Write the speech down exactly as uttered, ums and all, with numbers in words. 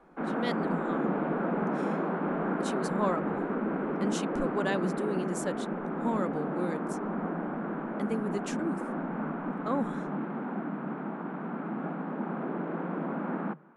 She meant no harm. But she was horrible, and she put what I was doing into such horrible words. And they were the truth. Oh,